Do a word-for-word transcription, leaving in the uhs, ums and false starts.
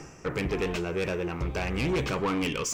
De repente de la ladera de la montaña y acabó en el océano.